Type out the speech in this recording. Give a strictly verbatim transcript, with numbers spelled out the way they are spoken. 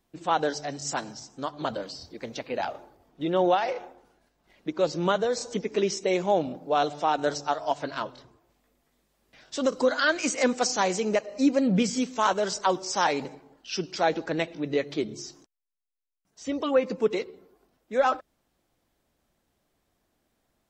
fathers and sons, not mothers. You can check it out. You know why? Because mothers typically stay home while fathers are often out. So the Quran is emphasizing that even busy fathers outside should try to connect with their kids. Simple way to put it, you're out